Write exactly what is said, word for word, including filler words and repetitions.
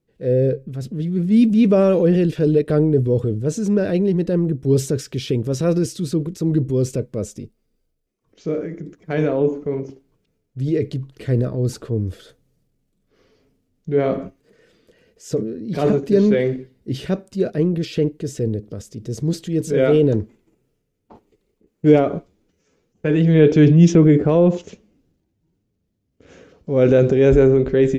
Äh, was, wie, wie, wie war eure vergangene Woche? Was ist mir eigentlich mit deinem Geburtstagsgeschenk? Was hattest du so zum Geburtstag, Basti? Es ergibt keine Auskunft. Wie ergibt keine Auskunft? Ja. So, ich habe dir, ein, hab dir ein Geschenk gesendet, Basti. Das musst du jetzt ja. erwähnen. Ja. Das hätte ich mir natürlich nie so gekauft. Weil der Andreas ja so ein crazy